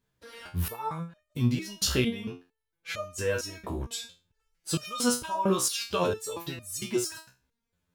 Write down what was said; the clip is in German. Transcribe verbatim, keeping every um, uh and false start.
war in diesem Training schon sehr, sehr gut. Zum Schluss ist Paulus stolz auf den Siegeskrieger